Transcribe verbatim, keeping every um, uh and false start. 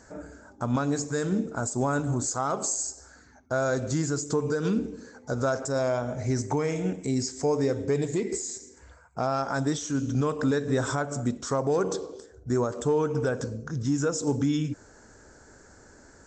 amongst them as one who serves. Uh, Jesus told them that uh, his going is for their benefits, uh, and they should not let their hearts be troubled. They were told that Jesus will be